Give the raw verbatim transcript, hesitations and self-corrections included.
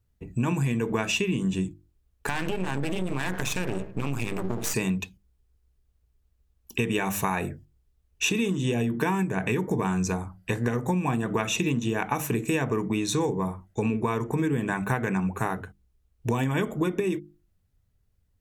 n'omuhendo gwa shiringi kandi enamba eri enyuma y'akashare n'omuhendo gw'obusente. Ebyafaayo: shiringi ya Uganda ey'okubanza ekagaruka omu mwanya gwa shiringi ya Afrika eya burugwizooba omu gwa rukumi rwenda nkaaga na mukaaga bwanyuma y'okugwa ebeeyi